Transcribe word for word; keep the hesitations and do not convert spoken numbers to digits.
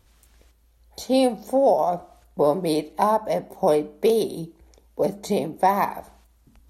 Team four will meet up at point B with Team five.